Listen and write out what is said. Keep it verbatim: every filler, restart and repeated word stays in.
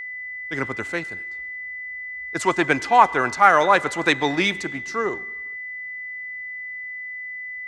They're going to put their faith in it. It's what they've been taught their entire life. It's what they believe to be true.